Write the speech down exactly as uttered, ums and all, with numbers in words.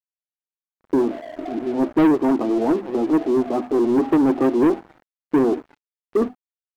to play it one by one. We are going to use that for the motion method here. So if